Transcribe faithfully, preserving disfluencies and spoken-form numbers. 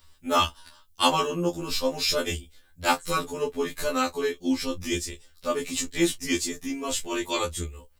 না, আমার অন্য কোনো সমস্যা নেই। ডাক্তার কোনো পরীক্ষা না করে ঔষধ দিয়েছে, তবে কিছু টেস্ট দিয়েছে তিন মাস পরে করার জন্য।